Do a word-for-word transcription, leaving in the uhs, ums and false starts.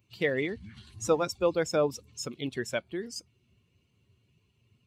carrier. So let's build ourselves some interceptors.